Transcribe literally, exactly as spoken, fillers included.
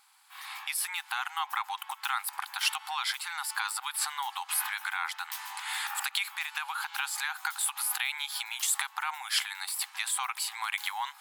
и санитарную обработку транспорта, что положительно сказывается на удобстве граждан. В таких передовых отраслях, как судостроение и химическая промышленность, где сорок седьмой регион